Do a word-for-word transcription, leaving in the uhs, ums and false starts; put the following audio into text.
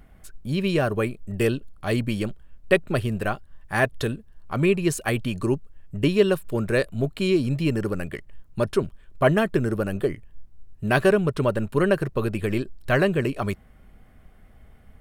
EVRY, del, IBM, tech Mahindra, Airtel, Amadeus ID group, DLF போன்ற முக்கிய இந்திய நிறுவனங்கள் மற்றும் பன்னாட்டு நிறுவனங்கள் நகரம் மற்றும் அதன் புறநகர் பகுதிகளில் தளங்களை அமைத்துள்ளன.